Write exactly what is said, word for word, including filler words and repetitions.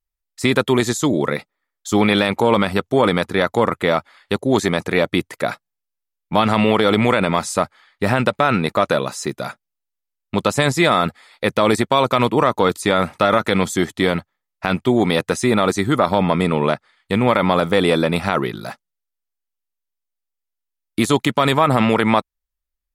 Siitä tulisi suuri, suunnilleen kolme ja puoli metriä korkea ja kuusi metriä pitkä. Vanha muuri oli murenemassa ja häntä pänni katella sitä. Mutta sen sijaan, että olisi palkannut urakoitsijan tai rakennusyhtiön, hän tuumi, että siinä olisi hyvä homma minulle ja nuoremmalle veljelleni Harrylle. Isukki pani vanhan muurin mat-